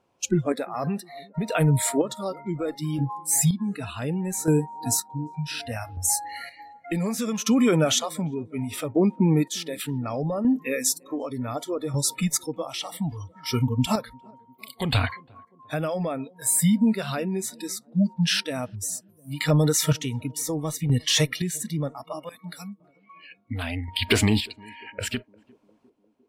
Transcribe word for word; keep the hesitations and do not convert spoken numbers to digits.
Ich bin heute Abend mit einem Vortrag über die sieben Geheimnisse des guten Sterbens. In unserem Studio in Aschaffenburg bin ich verbunden mit Steffen Naumann. Er ist Koordinator der Hospizgruppe Aschaffenburg. Schönen guten Tag. Guten Tag. Herr Naumann, sieben Geheimnisse des guten Sterbens. Wie kann man das verstehen? Gibt es sowas wie eine Checkliste, die man abarbeiten kann? Nein, gibt es nicht. Es gibt